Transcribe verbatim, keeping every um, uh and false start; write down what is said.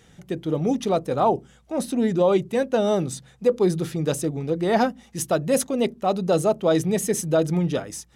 arquitetura multilateral, construído há oitenta anos depois do fim da Segunda Guerra, está desconectado das atuais necessidades mundiais.